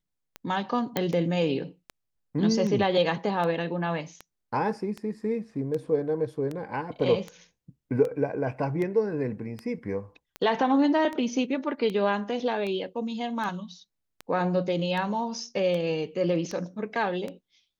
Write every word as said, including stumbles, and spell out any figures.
Malcolm, el del medio. No sé si Mm, la llegaste a ver alguna vez. Ah, sí, sí, sí, sí, me suena, me suena. Ah, pero Es, lo- la, la estás viendo desde el principio. la estamos viendo desde el principio porque yo antes la veía con mis hermanos cuando teníamos eh, televisor por cable